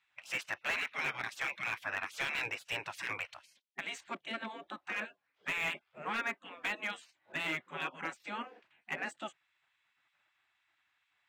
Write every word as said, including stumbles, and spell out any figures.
Existe plena colaboración con la Federación en distintos ámbitos. Jalisco tiene un total de nueve convenios de colaboración en estos